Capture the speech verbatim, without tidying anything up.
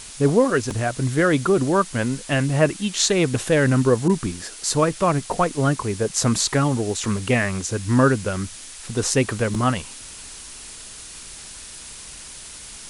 They were, as it happened, very good workmen, and had each saved a fair number of rupees, so I thought it quite likely that some scoundrels from the gangs had murdered them for the sake of their money.